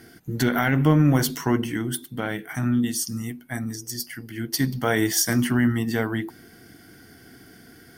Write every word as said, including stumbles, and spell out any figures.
The album was produced by Ainley Snip and is distributed by Century Media Records.